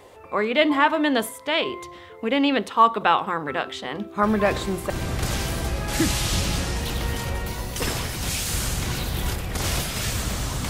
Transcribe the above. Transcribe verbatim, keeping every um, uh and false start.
Or you didn't have them in the state. We didn't even talk about harm reduction. Harm reduction.